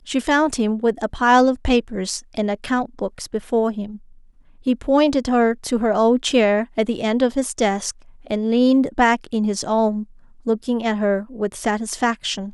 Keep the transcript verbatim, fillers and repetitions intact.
She found him with a pile of papers and account books before him. He pointed her to her old chair at the end of his desk and leaned back in his own, looking at her with satisfaction.